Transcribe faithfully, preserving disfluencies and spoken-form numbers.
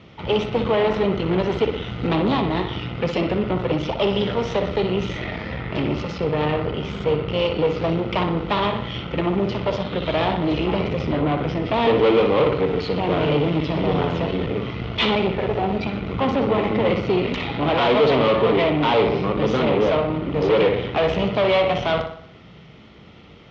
Este jueves veintiuno, es decir, mañana, presento mi conferencia Elijo ser feliz en esa ciudad y sé que les va a encantar. Tenemos muchas cosas preparadas, muy lindas, este señor me va a presentar. Tengo el honor de presentar. Muchas gracias. Ay, espero que tengan muchas cosas buenas que decir. Ojalá algo se me va a ocurrir, algo, no, no, no, no, no, no, no, no, no, no, no, no, no, no, no, no, no, no, a veces esta vida de casado